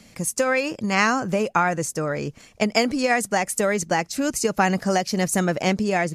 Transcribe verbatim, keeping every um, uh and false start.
Because story, now they are the story. In N P R's Black Stories, Black Truths, you'll find a collection of some of N P R's